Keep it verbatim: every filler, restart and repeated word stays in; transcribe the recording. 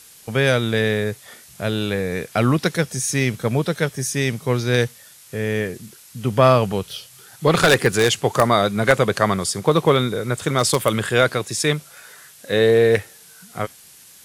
הרבה על, על עלות הכרטיסים, כמות הכרטיסים, כל זה דובר רבות. בוא נחלק את זה, יש פה כמה, נגעת בכמה נושאים. קודם כל נתחיל מהסוף על מחירי הכרטיסים.